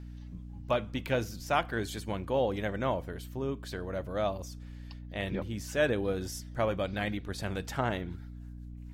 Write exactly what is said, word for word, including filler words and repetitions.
but because soccer is just one goal, you never know if there's flukes or whatever else. And yep. he said it was probably about ninety percent of the time